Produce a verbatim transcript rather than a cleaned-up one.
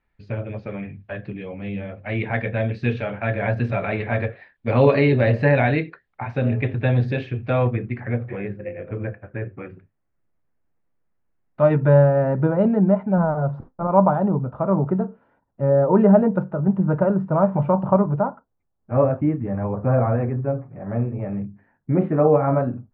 تستخدم مثلا حياته اليوميه، اي حاجه تعمل سيرش على حاجه، عايز تسال اي حاجه، فهو ايه بقى يسهل عليك احسن من انك انت تعمل سيرش بتاعه، بيديك حاجات كويسه يعني، يجيب لك نتائج كويسه. طيب آه، بما ان ان احنا في سنه رابعه يعني وبنتخرج وكده، آه، قول لي هل انت استخدمت الذكاء الاصطناعي في مشروع التخرج بتاعك؟ اه اكيد، يعني هو سهل عليا جدا يعني، يعني مش اللي هو عمل